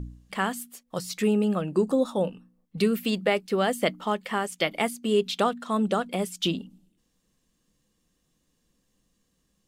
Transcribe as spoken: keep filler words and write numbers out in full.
podcasts, or streaming on Google Home. Do feedback to us at podcast at s b h dot com dot s g.